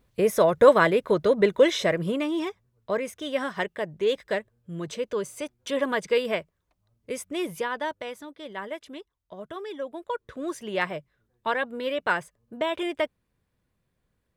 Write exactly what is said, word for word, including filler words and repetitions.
इस ऑटो वाले को तो बिलकुल शर्म ही नहीं है और इसकी यह हरकत देखकर मुझे तो इससे चिढ़ मच गई है। इसने ज़्यादा पैसों के लालच में ऑटो में लोगों को ठूंस लिया है और अब मेरे पास बैठने तक